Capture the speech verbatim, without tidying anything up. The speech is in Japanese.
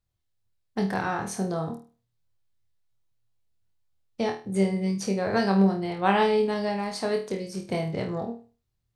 なんか、その、いや、全然違う。なんかもうね、笑いながら喋ってる時点でもう